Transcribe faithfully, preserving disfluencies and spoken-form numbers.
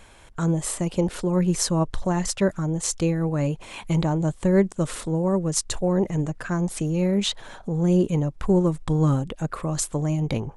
On the second floor he saw plaster on the stairway, and on the third the floor was torn and the concierge lay in a pool of blood across the landing.